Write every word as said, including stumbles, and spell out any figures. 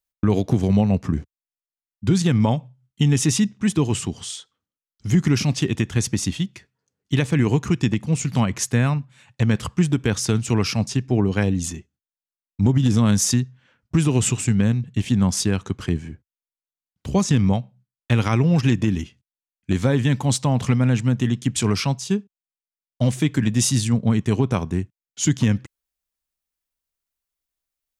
le recouvrement non plus. Deuxièmement, il nécessite plus de ressources. Vu que le chantier était très spécifique, il a fallu recruter des consultants externes et mettre plus de personnes sur le chantier pour le réaliser, mobilisant ainsi plus de ressources humaines et financières que prévu. Troisièmement, elle rallonge les délais. Les va-et-vient constants entre le management et l'équipe sur le chantier ont fait que les décisions ont été retardées, ce qui implique